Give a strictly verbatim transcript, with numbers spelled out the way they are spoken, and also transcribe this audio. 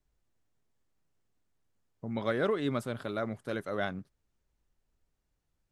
هم غيروا ايه مثلا خلاها مختلف قوي عني؟